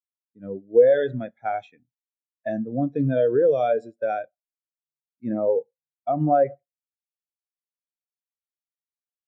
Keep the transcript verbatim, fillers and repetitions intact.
You know, where is my passion? And the one thing that I realized is that, you know, I'm like,